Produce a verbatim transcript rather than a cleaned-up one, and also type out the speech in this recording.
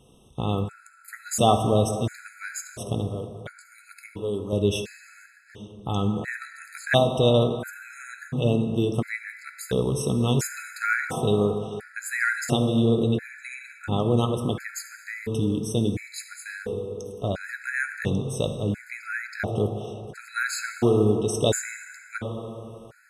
um, southwest. It's kind of a very reddish. Um, that, uh, and the there was some nice. They were time of year, and I uh, went out with my kids to San Diego uh, and set a after we were discussing